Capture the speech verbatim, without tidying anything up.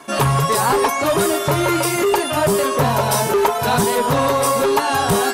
प्यार कौन चीज